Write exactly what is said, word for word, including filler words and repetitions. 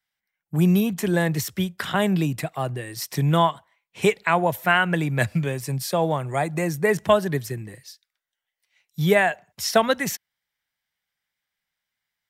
We need to learn to speak kindly to others, to not hit our family members and so on, right? There's, there's positives in this. Yet, some of this